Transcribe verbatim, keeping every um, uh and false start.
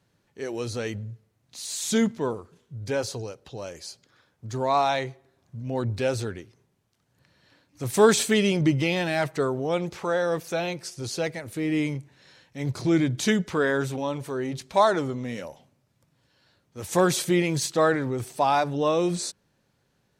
It was a super desolate place, dry, more deserty. The first feeding began after one prayer of thanks. The second feeding included two prayers, one for each part of the meal. The first feeding started with five loaves.